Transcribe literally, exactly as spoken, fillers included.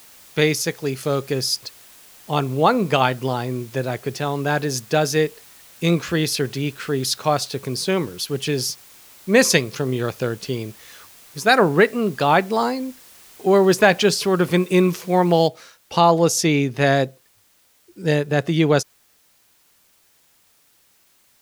basically focused on one guideline that I could tell, and that is, does it increase or decrease cost to consumers, which is missing from year thirteen. Was that a written guideline, or was that just sort of an informal policy that that, that the U S